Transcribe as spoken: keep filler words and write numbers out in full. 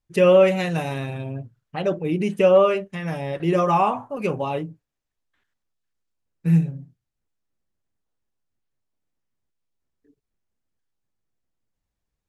chơi, hay là hãy đồng ý đi chơi, hay là đi đâu đó, có kiểu vậy.